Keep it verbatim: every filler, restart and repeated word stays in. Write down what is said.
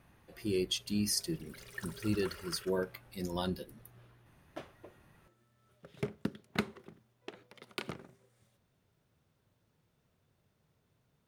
A PhD student completed his work in London.